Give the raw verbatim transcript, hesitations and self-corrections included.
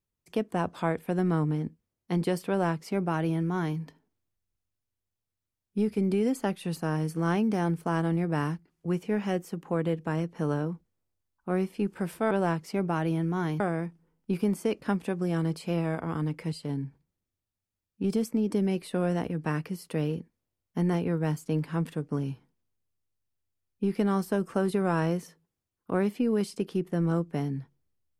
Skip that part for the moment and just relax your body and mind. You can do this exercise lying down flat on your back with your head supported by a pillow, or if you prefer, relax your body and mind, you can sit comfortably on a chair or on a cushion. You just need to make sure that your back is straight and that you're resting comfortably. You can also close your eyes, or if you wish to keep them open,